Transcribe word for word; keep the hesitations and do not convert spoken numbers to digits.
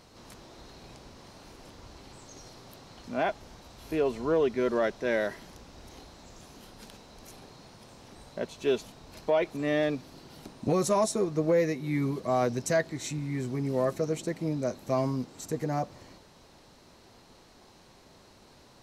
That feels really good right there. That's just biting in. Well, it's also the way that you, uh, the tactics you use when you are feather sticking, that thumb sticking up.